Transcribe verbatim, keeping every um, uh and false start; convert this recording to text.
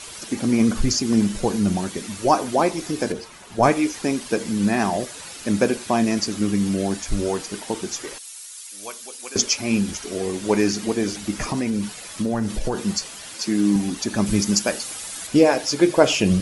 It's becoming increasingly important in the market. Why, why do you think that is? Why do you think that now embedded finance is moving more towards the corporate sphere? What, what, what has changed, or what is what is becoming more important to to companies in the space? Yeah, it's a good question.